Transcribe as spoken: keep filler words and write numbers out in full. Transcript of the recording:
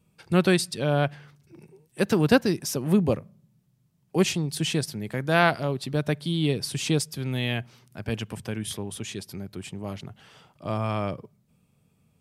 Ну, то есть э, это, вот это выбор очень существенный. Когда э, у тебя такие существенные, опять же, повторюсь слово «существенное», это очень важно, э,